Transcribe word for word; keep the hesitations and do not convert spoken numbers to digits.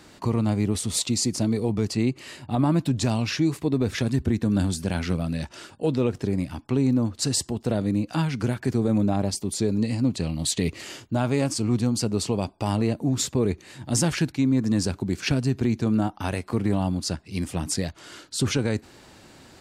koronavírusu s tisícami obetí a máme tu ďalšiu v podobe všade prítomného zdražovania. Od elektriny a plynu, cez potraviny až k raketovému nárastu cien nehnuteľností. Naviac ľuďom sa doslova pália úspory a za všetkým je dnes akoby všade prítomná a rekordy lámuca inflácia. Sú však aj